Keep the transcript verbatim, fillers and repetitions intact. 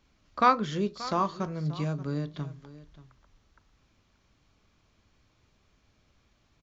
как жить с сахарным диабетом